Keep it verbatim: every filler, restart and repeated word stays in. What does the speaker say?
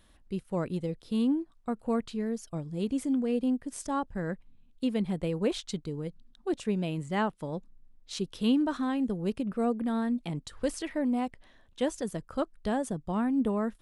before either king or courtiers or ladies-in-waiting could stop her, even had they wished to do it, which remains doubtful. She came behind the wicked Grognon and twisted her neck just as a cook does a barn door